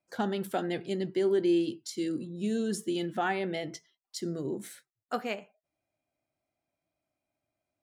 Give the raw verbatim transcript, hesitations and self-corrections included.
coming from their inability to use the environment to move. Okay.